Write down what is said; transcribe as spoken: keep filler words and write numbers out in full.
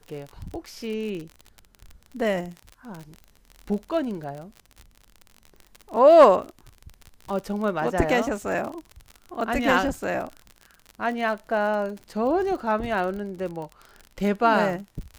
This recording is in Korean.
볼게요. 혹시 네. 아, 복권인가요? 오, 어 정말 맞아요. 어떻게 하셨어요? 어떻게 아니, 하셨어요? 아, 아니 아까 전혀 감이 안 오는데 뭐 대박, 네.